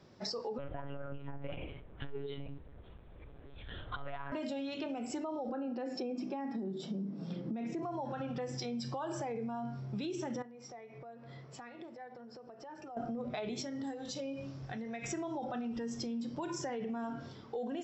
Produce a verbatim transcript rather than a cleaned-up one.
હવે આપણે જોઈએ કે મેક્સિમમ ઓપન ઇન્ટરેસ્ટ ચેન્જ ક્યાં થયું છે. Maximum open interest change call સાઇડમાં વીસ હજારની સ્ટ્રાઇક પર સાઠ હજાર ત્રણસો પચાસ લોટનું એડિશન થયું છે અને maximum open interest change put સાઇડમાં ઓગણીસ